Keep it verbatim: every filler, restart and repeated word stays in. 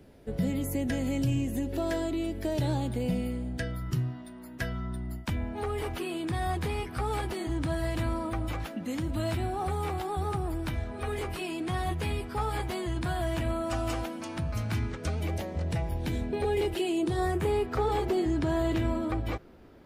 फिर से दहलीज पार करा दे, मुड़ के ना देखो दिल बरो, दिल बरो, मुड़ के ना देखो दिल बरो, मुड़ के ना देखो दिल बरो।